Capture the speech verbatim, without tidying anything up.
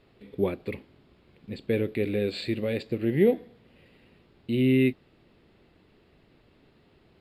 cuatro. Espero que les sirva este review y